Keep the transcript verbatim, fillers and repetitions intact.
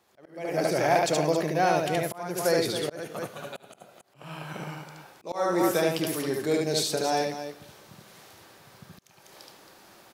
Everybody has their hats on looking down. They can't find their faces, right? Lord, we thank you for your goodness tonight.